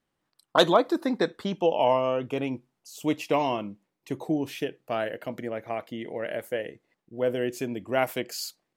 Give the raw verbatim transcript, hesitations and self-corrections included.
I'd like to think that people are getting switched on to cool shit by a company like Hockey or F A, whether it's in the graphics